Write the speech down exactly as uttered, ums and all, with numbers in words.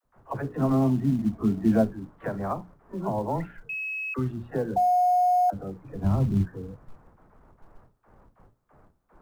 En fait, énormément de villes disposent déjà de caméras. Mmh. En revanche, le logiciel de caméra, donc... Euh...